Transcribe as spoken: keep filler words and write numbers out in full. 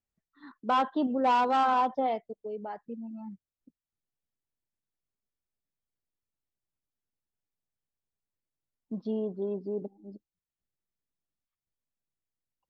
बाकी बुलावा आ जाए तो कोई बात ही नहीं है। जी जी जी बहन जी।